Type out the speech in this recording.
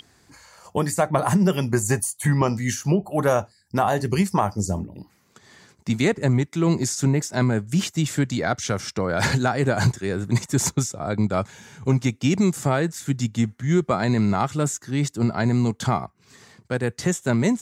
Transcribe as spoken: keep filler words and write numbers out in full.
und ich sag mal anderen Besitztümern wie Schmuck oder eine alte Briefmarkensammlung? Die Wertermittlung ist zunächst einmal wichtig für die Erbschaftssteuer. Leider, Andreas, wenn ich das so sagen darf. Und gegebenenfalls für die Gebühr bei einem Nachlassgericht und einem Notar. Bei der Testaments